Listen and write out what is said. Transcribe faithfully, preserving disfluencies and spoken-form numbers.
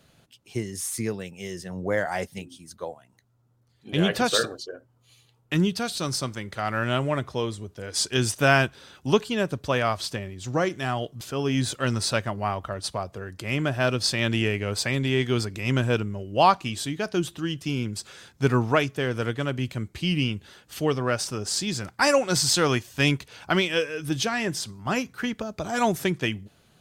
his ceiling is and where I think he's going. Yeah, and you touched, and you touched on something, Connor, and I want to close with this, is that looking at the playoff standings right now, the Phillies are in the second wild card spot. They're a game ahead of San Diego. San Diego is a game ahead of Milwaukee. So you got those three teams that are right there that are going to be competing for the rest of the season. I don't necessarily think, I mean, uh, the Giants might creep up, but I don't think they